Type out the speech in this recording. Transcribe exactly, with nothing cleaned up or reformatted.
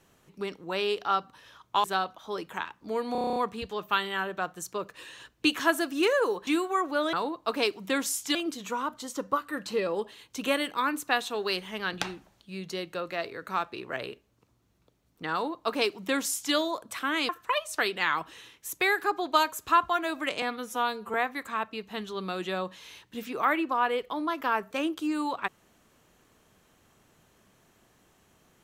went way up, all up. Holy crap. More and more people are finding out about this book because of you. You were willing. Oh, okay. They're still to drop just a buck or two to get it on special. Wait, hang on. You, you did go get your copy, right? No? Okay, there's still time. Price right now. Spare a couple bucks, pop on over to Amazon, grab your copy of Pendulum Mojo. But if you already bought it, oh my God, thank you. I